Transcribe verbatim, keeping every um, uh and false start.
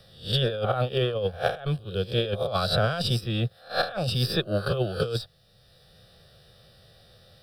伊个帮也有占卜的这个卦象，它其实象棋是五颗五颗。